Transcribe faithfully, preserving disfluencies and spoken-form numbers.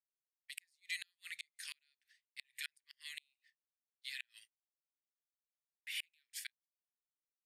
because you do not want to get caught up in a Guns Mahoney, you know, hangout film.